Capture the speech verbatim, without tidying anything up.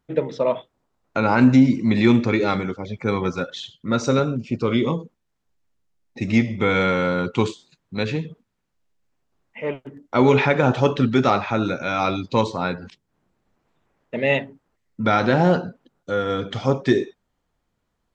جدا بصراحه. انا عندي مليون طريقه اعمله، فعشان كده ما بزقش. مثلا في طريقه تجيب آه، توست، ماشي. حلو. اول حاجه هتحط البيض على الحله، آه، على الطاسه عادي. تمام. بعدها آه، تحط